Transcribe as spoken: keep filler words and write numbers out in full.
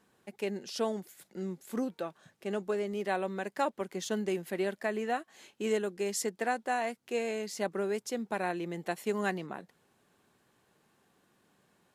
que son frutos que no pueden ir a los mercados porque son de inferior calidad, y de lo que se trata es que se aprovechen para alimentación animal.